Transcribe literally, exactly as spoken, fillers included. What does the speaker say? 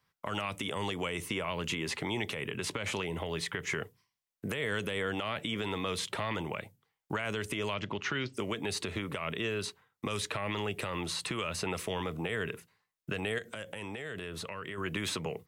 are not the only way theology is communicated, especially in Holy Scripture. There, they are not even the most common way. Rather, theological truth, the witness to who God is, most commonly comes to us in the form of narrative. The nar- and narratives are irreducible.